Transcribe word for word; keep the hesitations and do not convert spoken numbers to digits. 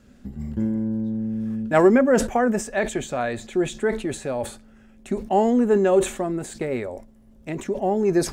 Now remember, as part of this exercise, to restrict yourselves to only the notes from the scale and to only this